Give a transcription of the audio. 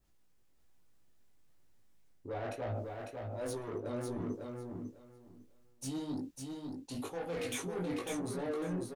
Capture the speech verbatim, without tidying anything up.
Ja, klar, ja, klar. Also, also, ähm, die, die, die Korrektur, die kommen sollen,